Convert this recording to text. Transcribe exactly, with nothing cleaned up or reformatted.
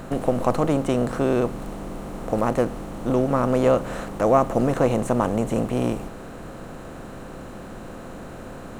ผมขอโทษจริงๆคือผมอาจจะรู้มาไม่เยอะแต่ว่าผมไม่เคยเห็นสมันจริงๆพี่